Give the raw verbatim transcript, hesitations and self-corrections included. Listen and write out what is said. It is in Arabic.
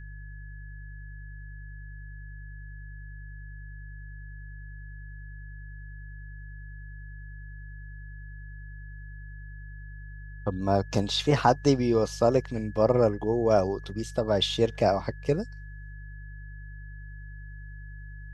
طب ما كانش في حد بيوصلك من بره لجوه او اتوبيس تبع الشركة او حاجة كده؟